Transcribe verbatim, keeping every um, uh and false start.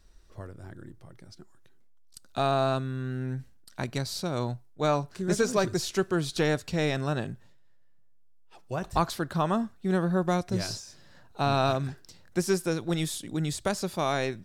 part of the Haggerty Podcast Network. Um, I guess so. Well, this is like the strippers J F K and Lenin. What? Oxford comma? You never heard about this? Yes. Um, this is the when you when you specify